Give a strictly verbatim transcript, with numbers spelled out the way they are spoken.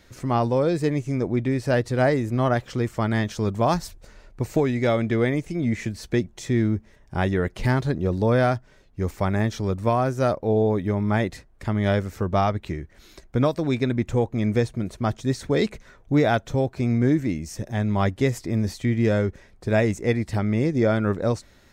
From our lawyers, anything that we do say today is not actually financial advice. Before you go and do anything, you should speak to uh, your accountant, your lawyer, your financial advisor, or your mate coming over for a barbecue. But not that we're going to be talking investments much this week. We are talking movies, and my guest in the studio today is Eddie Tamir, the owner of Elstone